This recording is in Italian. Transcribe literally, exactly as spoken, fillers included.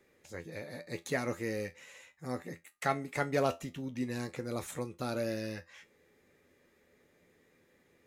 Sai che È, è chiaro che, no, che cambi- cambia l'attitudine anche nell'affrontare.